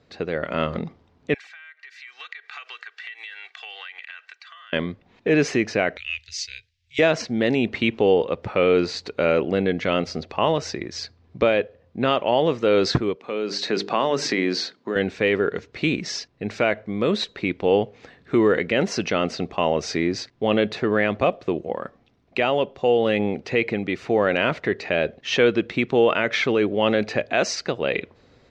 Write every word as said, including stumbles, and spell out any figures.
to their own. In fact, if you look at public opinion polling at the time, it is the exact opposite. Yes, many people opposed uh, Lyndon Johnson's policies, but not all of those who opposed his policies were in favor of peace. In fact, most people who were against the Johnson policies wanted to ramp up the war. Gallup polling taken before and after Tet showed that people actually wanted to escalate